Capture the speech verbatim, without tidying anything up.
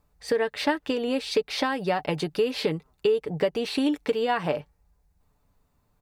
सुरक्षा के लिए शिक्षा या एजुकेशन एक गतिशील क्रिया है।